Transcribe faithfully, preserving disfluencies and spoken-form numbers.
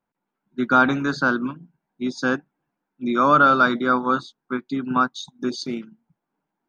Regarding this album, he said, "The overall idea was pretty much the same.